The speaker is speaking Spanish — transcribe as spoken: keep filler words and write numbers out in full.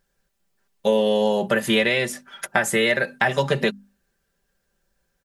¿O prefieres hacer algo que te